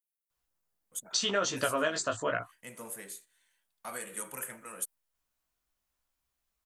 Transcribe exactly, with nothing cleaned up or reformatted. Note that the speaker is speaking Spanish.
O sea, Sí, no, si te es- rodean estás fuera. entonces, a ver, yo, por ejemplo,